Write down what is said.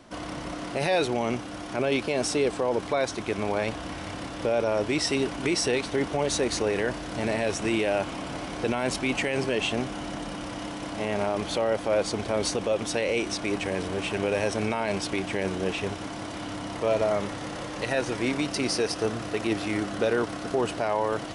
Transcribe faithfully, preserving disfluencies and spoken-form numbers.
It has one. I know you can't see it for all the plastic in the way, but uh, V six, three point six liter, and it has the uh, the nine-speed transmission. And I'm sorry if I sometimes slip up and say eight-speed transmission, but it has a nine-speed transmission. But um, it has a V V T system that gives you better horsepower